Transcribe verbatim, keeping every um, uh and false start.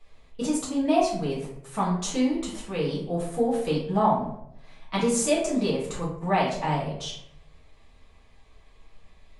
It is to be met with from two to three or four feet long and is said to live to a great age.